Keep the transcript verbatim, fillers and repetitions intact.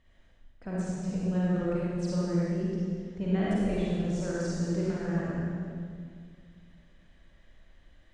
Konstantin Lemberg and Silver Heat, the emancipation of the serfs was a different matter.